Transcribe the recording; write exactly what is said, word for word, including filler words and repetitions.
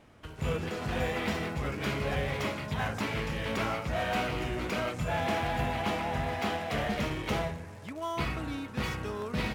You won't believe this story.